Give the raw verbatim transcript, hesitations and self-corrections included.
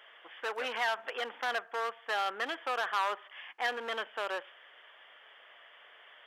So we have in front of both the Minnesota House and the Minnesota